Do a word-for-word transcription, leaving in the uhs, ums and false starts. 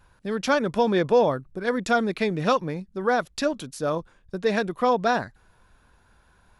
They were trying to pull me aboard, but every time they came to help me, the raft tilted so that they had to crawl back.